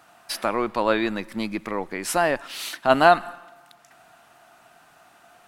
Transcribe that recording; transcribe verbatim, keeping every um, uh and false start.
второй половины книги пророка Исаии, она